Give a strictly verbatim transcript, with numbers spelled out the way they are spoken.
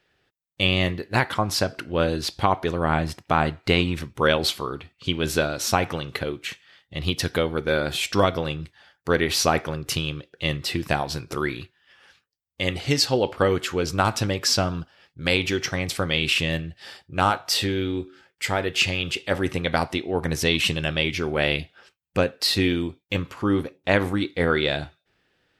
And that concept was popularized by Dave Brailsford. He was a cycling coach, and he took over the struggling British cycling team in two thousand three. And his whole approach was not to make some major transformation, not to try to change everything about the organization in a major way, but to improve every area